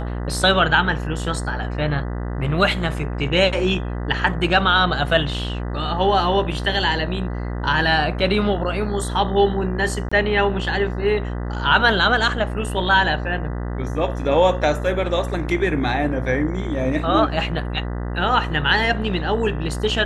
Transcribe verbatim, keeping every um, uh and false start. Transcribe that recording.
السايبر ده عمل فلوس يا اسطى على قفانا، من واحنا في ابتدائي لحد جامعه ما قفلش. هو هو بيشتغل على مين؟ على كريم وابراهيم واصحابهم والناس التانية ومش عارف ايه. عمل عمل احلى فلوس والله على قفانا. بالظبط، ده هو بتاع السايبر ده اصلا كبر معانا، فاهمني يعني احنا. اه احنا اه احنا معانا يا ابني من اول بلاي ستيشن